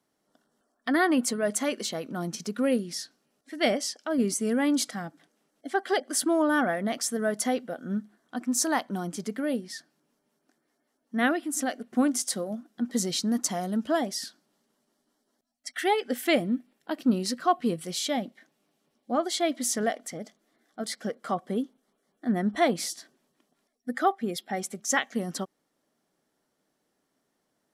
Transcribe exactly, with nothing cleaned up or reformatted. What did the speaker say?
And I need to rotate the shape ninety degrees. For this, I'll use the Arrange tab. If I click the small arrow next to the Rotate button, I can select ninety degrees. Now we can select the pointer tool and position the tail in place. To create the fin, I can use a copy of this shape. While the shape is selected, I'll just click Copy and then Paste. The copy is pasted exactly on top.